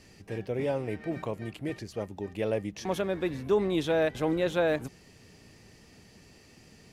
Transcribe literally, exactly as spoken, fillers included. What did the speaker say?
terytorialnej pułkownik Mieczysław Gurgielewicz. Możemy być dumni, że żołnierze